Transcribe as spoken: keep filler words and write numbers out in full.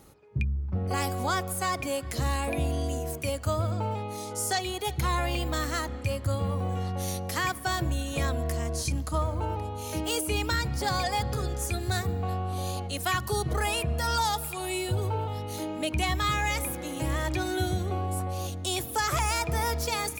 Like water they carry leaf they go, so you they carry my heart they go. Cover me, I'm catching cold. Easy man jolly kuntuman. If I could break the law for you, make them arrest me, I don't lose. If I had the chance